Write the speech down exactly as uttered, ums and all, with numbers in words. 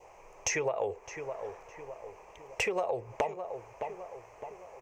Too little, too little, too little, too little bump, too little bump, bump.